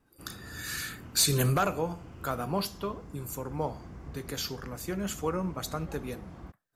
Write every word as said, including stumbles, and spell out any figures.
Sin embargo, Cadamosto informó de que sus relaciones fueron bastante bien.